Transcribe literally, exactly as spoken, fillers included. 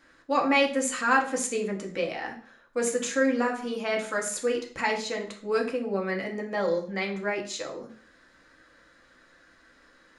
What made this hard for Stephen to bear was the true love he had for a sweet, patient, working woman in the mill named Rachel.